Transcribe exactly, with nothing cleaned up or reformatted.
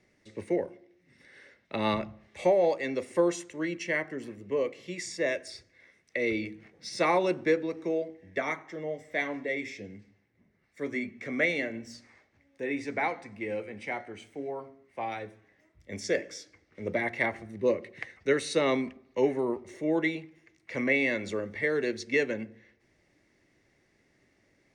before. Uh, Paul, in the first three chapters of the book, he sets a solid biblical doctrinal foundation for the commands that he's about to give in chapters four, five, and six, in the back half of the book. There's some over forty commands or imperatives given